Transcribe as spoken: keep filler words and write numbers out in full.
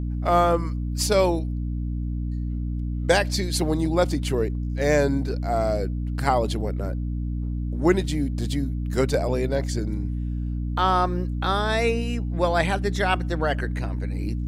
Um, so back to, so when you left Detroit and uh, college and whatnot, when did you, did you go to L A N X and? Um, I, well, I had the job at the record company.